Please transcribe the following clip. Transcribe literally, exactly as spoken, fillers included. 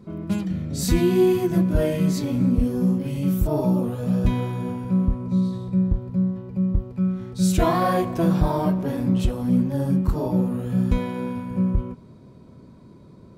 See the blazing hill before us. Strike the harp and join the chorus.